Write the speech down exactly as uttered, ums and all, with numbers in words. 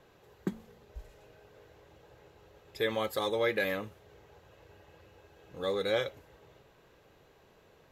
ten watts all the way down. Roll it up.